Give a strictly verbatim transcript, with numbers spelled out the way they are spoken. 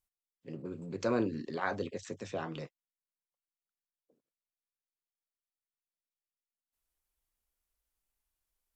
ب- بتمن العقد اللي كانت الست فيه عاملاه.